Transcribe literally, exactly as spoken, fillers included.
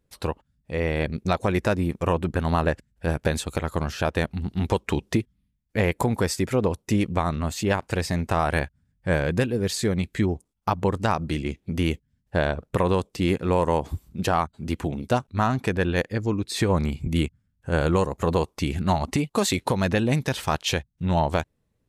Eh, la qualità di Rode, bene o male, eh, penso che la conosciate un, un po' tutti, e con questi prodotti vanno sia a presentare eh, delle versioni più abbordabili di eh, prodotti loro già di punta, ma anche delle evoluzioni di eh, loro prodotti noti, così come delle interfacce nuove.